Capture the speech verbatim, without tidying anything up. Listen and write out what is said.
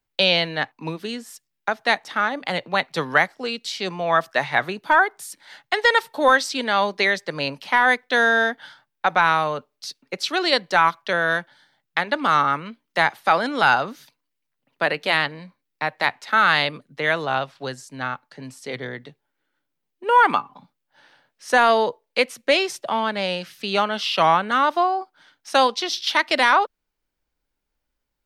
in movies of that time, and it went directly to more of the heavy parts. And then, of course, you know, there's the main character about, it's really a doctor and a mom that fell in love. But again, at that time, their love was not considered normal. So it's based on a Fiona Shaw novel. So just check it out.